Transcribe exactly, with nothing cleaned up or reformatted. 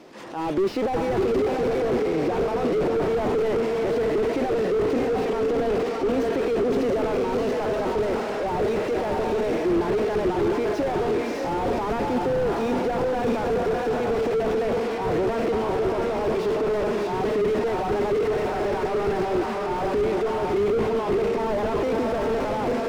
বেশিরভাগই আসলে যার কারণ এগুলোই আসলে দেশের দক্ষিণ এবং দক্ষিণ পশ্চিমাঞ্চলের উনিশ থেকে একুশটি জেলার মানুষ তাদের আসলে ঈদ থেকে এখন করে নারী টানে বাড়ি ফিরছে এবং তারা কিন্তু ঈদ যাত্রায় তাদের প্রতি বছরই আসলে ভোগান্তির মধ্যে করতে হয়, বিশেষ করে ফেরিতে গালাগালি করে তাদের আন্দোলন এবং ফেরির জন্য দীর্ঘক্ষণ অপেক্ষা এড়াতেই কিন্তু আসলে তারা